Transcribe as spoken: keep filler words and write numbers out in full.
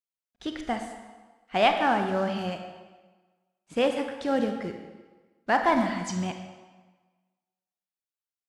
キクタス、早川洋平。制作協力、若菜はじめ。